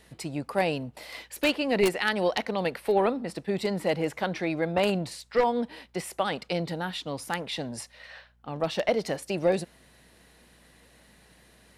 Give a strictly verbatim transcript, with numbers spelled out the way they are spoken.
to Ukraine. Speaking at his annual economic forum, Mister Putin said his country remained strong despite international sanctions. Our Russia editor, Steve Rosen.